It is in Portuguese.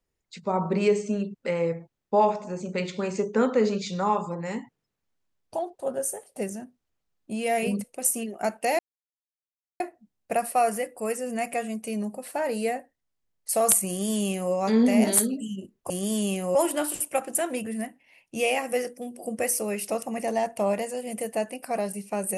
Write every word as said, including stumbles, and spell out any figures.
tipo, abrir, assim, é, portas, assim, pra gente conhecer tanta gente nova, né? Com toda certeza. E aí, tipo assim, até para fazer coisas, né, que a gente nunca faria sozinho, ou até Uhum. assim, com os nossos próprios amigos, né? E aí, às vezes, com, com pessoas totalmente aleatórias, a gente até tem coragem de fazer